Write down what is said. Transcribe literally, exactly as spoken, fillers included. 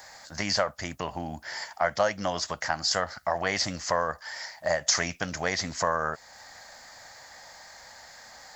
These are people who are diagnosed with cancer, are waiting for uh, treatment, waiting for